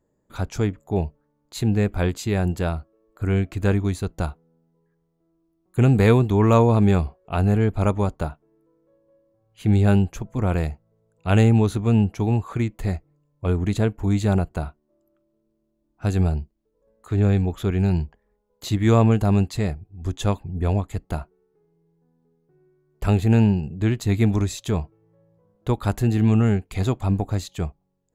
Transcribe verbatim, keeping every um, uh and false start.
갖춰 입고 침대 발치에 앉아 그를 기다리고 있었다. 그는 매우 놀라워하며 아내를 바라보았다. 희미한 촛불 아래 아내의 모습은 조금 흐릿해 얼굴이 잘 보이지 않았다. 하지만 그녀의 목소리는 집요함을 담은 채 무척 명확했다. 당신은 늘 제게 물으시죠? 또 같은 질문을 계속 반복하시죠?